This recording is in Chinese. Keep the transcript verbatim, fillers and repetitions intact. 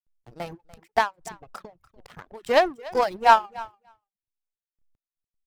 累，我不知道怎么克服它。我觉得如果要